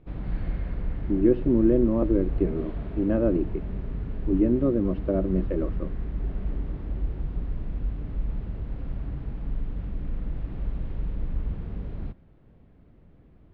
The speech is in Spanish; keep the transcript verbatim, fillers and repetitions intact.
Yo simulé no advertirlo, y nada dije, huyendo de mostrarme celoso.